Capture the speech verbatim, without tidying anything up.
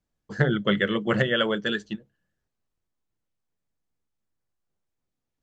cualquier locura ahí a la vuelta de la esquina.